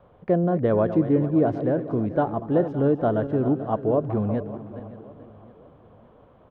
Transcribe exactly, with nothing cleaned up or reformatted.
केन्ना देवाची देणगी आसल्यार कविता आपलेच लय तालाचें रूप आपोआप घेवन येता.